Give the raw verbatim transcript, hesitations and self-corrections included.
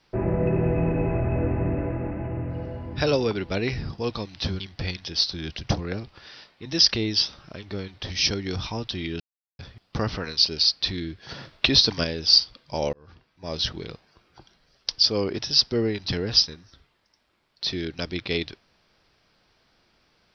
Hello everybody, welcome to InPaint Studio tutorial. In this case, I'm going to show you how to use preferences to customize our mouse wheel. So it is very interesting to navigate